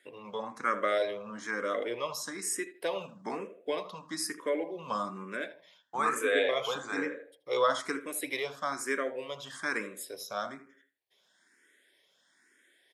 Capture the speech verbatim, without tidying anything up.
um bom trabalho no geral. Eu não sei se tão bom quanto um psicólogo humano, né? Pois Mas é, eu acho pois que é. Ele, eu acho que ele conseguiria fazer alguma diferença, sabe?